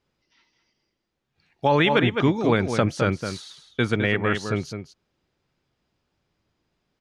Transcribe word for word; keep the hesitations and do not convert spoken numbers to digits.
Well, even, well, even Google, Google in some sense, sense is a neighbor, neighbor since, since